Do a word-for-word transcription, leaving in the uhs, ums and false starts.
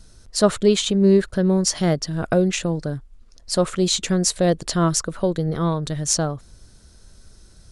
Softly she moved Clemence's head to her own shoulder. Softly she transferred the task of holding the arm to herself.